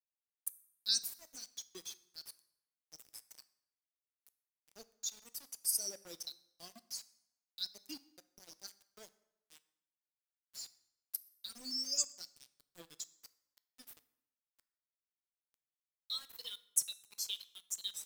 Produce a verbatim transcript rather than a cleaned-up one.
And from that tradition, that's opportunity to celebrate our parents and the people that play back home. And we love that component. I've been able to appreciate that enough